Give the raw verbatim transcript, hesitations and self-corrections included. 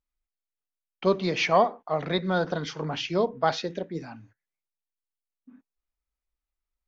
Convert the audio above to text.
Tot i això, el ritme de transformació va ser trepidant.